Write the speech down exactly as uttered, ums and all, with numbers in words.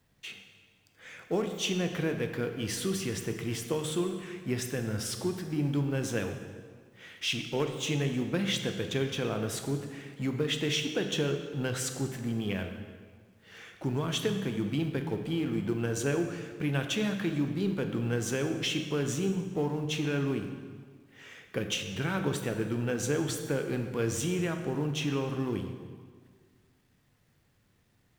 Oricine crede că Iisus este Hristosul este născut din Dumnezeu. Și oricine iubește pe Cel ce l-a născut, iubește și pe Cel născut din El. Cunoaștem că iubim pe copiii lui Dumnezeu prin aceea că iubim pe Dumnezeu și păzim poruncile Lui. Căci dragostea de Dumnezeu stă în păzirea poruncilor Lui.